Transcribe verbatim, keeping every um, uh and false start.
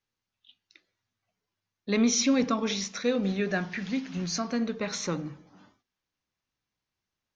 L'émission est enregistrée au milieu d'un public d'une centaine de personnes.